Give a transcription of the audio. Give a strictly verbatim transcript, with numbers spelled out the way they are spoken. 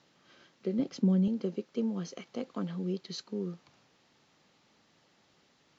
The next morning the victim was attacked on her way to school.